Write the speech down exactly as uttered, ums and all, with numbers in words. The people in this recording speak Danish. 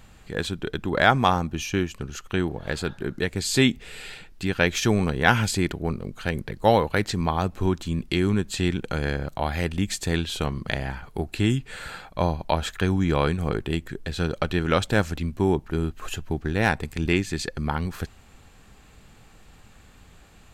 Altså, du er meget ambitiøs, når du skriver. Altså, jeg kan se de reaktioner, jeg har set rundt omkring, der går jo rigtig meget på din evne til øh, at have et ligestal, som er okay, og, og skrive i øjenhøjde, ikke? Altså, og det er vel også derfor, at din bog er blevet så populær, den kan læses af mange